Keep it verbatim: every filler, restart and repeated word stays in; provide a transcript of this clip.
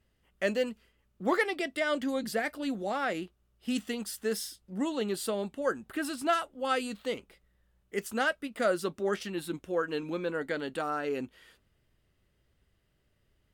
And then we're going to get down to exactly why he thinks this ruling is so important. Because it's not why you think. It's not because abortion is important and women are going to die and